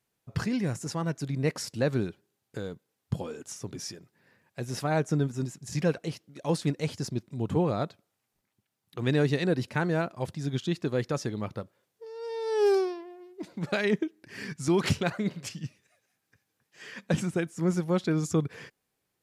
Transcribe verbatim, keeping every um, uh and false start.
Apriljas, das waren halt so die Next-Level-Prolls, äh, so ein bisschen. Also es war halt so eine, so eine, es sieht halt echt aus wie ein echtes mit Motorrad. Und wenn ihr euch erinnert, ich kam ja auf diese Geschichte, weil ich das hier gemacht habe. Weil so klangen die. Also das heißt, du musst dir vorstellen, das ist so ein